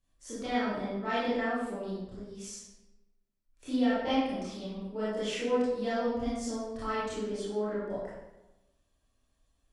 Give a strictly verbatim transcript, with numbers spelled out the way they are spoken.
Sit down and write it out for me, please." Thea beckoned him with the short yellow pencil tied to his order book.